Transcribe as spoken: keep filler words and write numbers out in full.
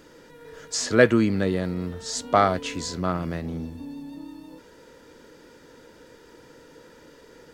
Sleduj mne jen, spáči zmámený.